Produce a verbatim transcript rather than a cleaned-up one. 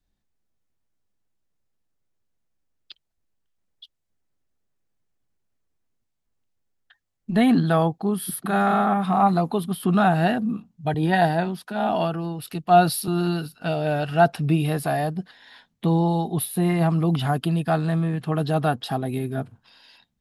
नहीं, लौकुश का, हाँ लौकुश को सुना है। बढ़िया है उसका, और उसके पास अ, रथ भी है शायद। तो उससे हम लोग झांकी निकालने में भी थोड़ा ज्यादा अच्छा लगेगा।